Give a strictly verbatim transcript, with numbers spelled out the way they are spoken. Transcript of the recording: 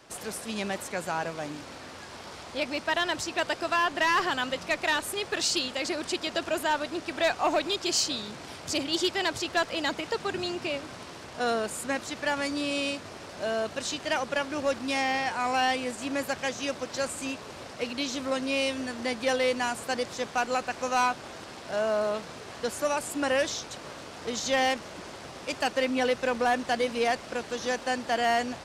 Mistrovství Německa zároveň. Jak vypadá například taková dráha? Nám teďka krásně prší, takže určitě to pro závodníky bude o hodně těžší. Přihlížíte například i na tyto podmínky? Jsme připraveni, prší teda opravdu hodně, ale jezdíme za každého počasí, i když v loni v neděli nás tady přepadla taková doslova smršť, že i Tatry měli problém tady vyjet, protože ten terén